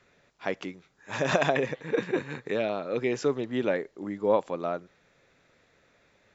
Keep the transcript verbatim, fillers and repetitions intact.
hiking. Yeah, okay, so maybe like we go out for lunch.